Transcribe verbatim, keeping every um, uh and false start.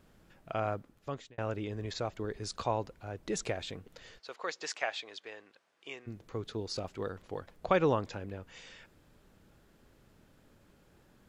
uh, functionality in the new software is called uh, disk caching. So of course disk caching has been in the Pro Tools software for quite a long time now.